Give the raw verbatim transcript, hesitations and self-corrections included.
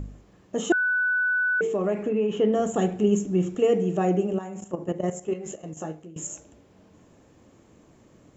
A short for recreational cyclists with clear dividing lines for pedestrians and cyclists.